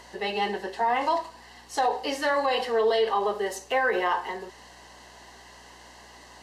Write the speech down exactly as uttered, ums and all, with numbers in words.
the big end of the triangle. So is there a way to relate all of this area and the